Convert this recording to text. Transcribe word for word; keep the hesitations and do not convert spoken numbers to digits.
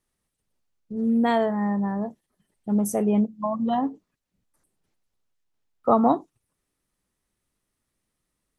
Nada, nada, nada. No me salía ni hola. ¿Cómo?